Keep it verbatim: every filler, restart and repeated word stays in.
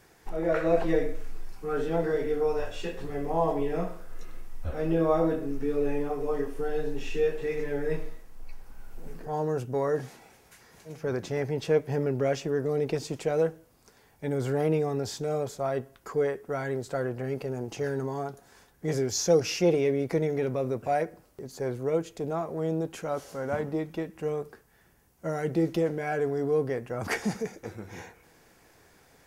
I got lucky. I, when I was younger, I gave all that shit to my mom, you know? I knew I wouldn't be able to hang out with all your friends and shit, taking everything. Palmer's board for the championship. Him and Brushy were going against each other. And it was raining on the snow, so I quit riding and started drinking and cheering him on because it was so shitty. I mean, you couldn't even get above the pipe. It says, Roach did not win the truck, but I did get drunk. Or I did get mad, and we will get drunk.